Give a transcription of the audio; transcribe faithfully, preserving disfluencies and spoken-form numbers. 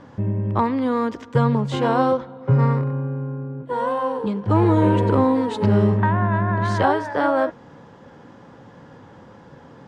Помню, ты тогда молчал. Не думаю, что он устал. Все стало